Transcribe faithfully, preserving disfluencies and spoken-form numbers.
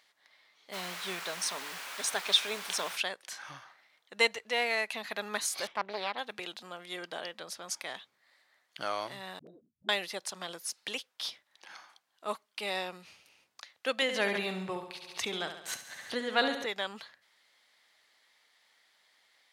eh, juden som det stackars förintelseoffret. Ja. Det, det är kanske den mest etablerade bilden av judar i den svenska ja. eh, majoritetssamhällets blick. Och eh, då bidrar din bok till att driva lite i den